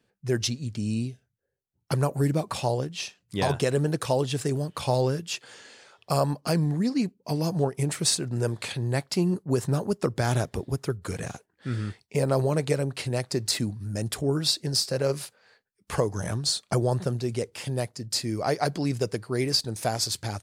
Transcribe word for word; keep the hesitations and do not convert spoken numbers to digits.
their G E D. I'm not worried about college. Yeah. I'll get them into college if they want college. Um, I'm really a lot more interested in them connecting with not what they're bad at, but what they're good at. Mm-hmm. And I want to get them connected to mentors instead of programs. I want them to get connected to, I, I believe that the greatest and fastest path